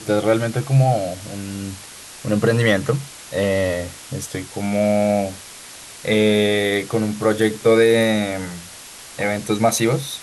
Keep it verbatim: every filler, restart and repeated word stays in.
Es realmente como un, un emprendimiento. Eh, estoy como eh, con un proyecto de eventos masivos